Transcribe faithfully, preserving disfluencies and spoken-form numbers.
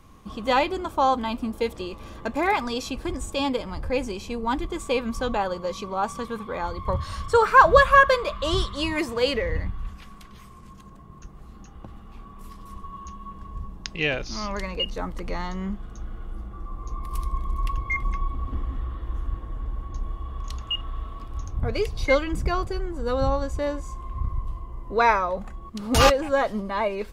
He died in the fall of nineteen fifty. Apparently, she couldn't stand it and went crazy. She wanted to save him so badly that she lost touch with reality. So how, what happened eight years later? Yes. Oh, we're gonna get jumped again. Are these children skeletons? Is that what all this is? Wow. What is that knife?